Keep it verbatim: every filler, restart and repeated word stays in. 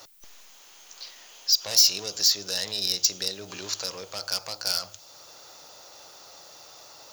спасибо, до свидания, я тебя люблю, второй пока пока.